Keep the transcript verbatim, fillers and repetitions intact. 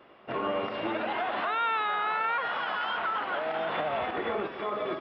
We're going to start